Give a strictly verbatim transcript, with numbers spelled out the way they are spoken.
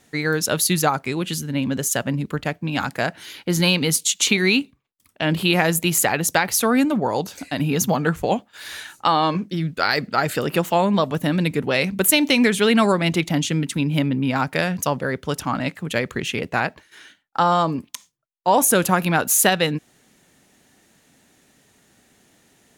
warriors of Suzaku, which is the name of the seven who protect Miyaka. His name is Chichiri, and he has the saddest backstory in the world, and he is wonderful. Um, you, I, I feel like you'll fall in love with him in a good way. But same thing, there's really no romantic tension between him and Miyaka. It's all very platonic, which I appreciate that. Um, also, talking about seven,